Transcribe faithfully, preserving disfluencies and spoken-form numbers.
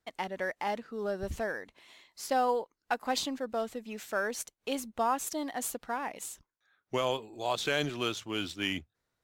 editor Ed Hula the third. So a question for both of you first, is Boston a surprise? Well, Los Angeles was the